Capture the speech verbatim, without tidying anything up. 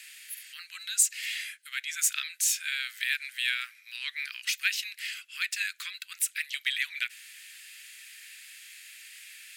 Bundes. Über dieses Amt äh, werden wir morgen auch sprechen. Heute kommt uns ein Jubiläum dazu.